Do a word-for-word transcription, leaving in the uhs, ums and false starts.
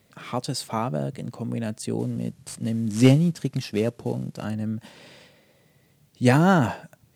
hartes Fahrwerk in Kombination mit einem sehr niedrigen Schwerpunkt, einem, ja,